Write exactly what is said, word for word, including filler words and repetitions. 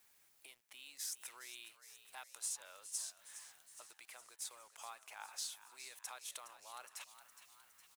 in these three episodes of the Become Good Soil podcast, we have touched on a lot of topics.